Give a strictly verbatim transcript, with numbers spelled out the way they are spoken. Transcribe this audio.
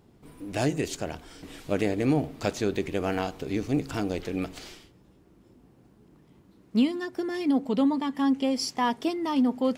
大事ですから、我々も活用できればなというふうに考えております。入学前の子どもが関係した県内の交